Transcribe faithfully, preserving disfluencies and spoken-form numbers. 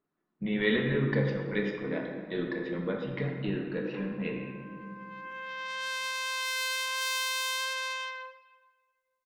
Niveles de educación preescolar: educación básica y educación media.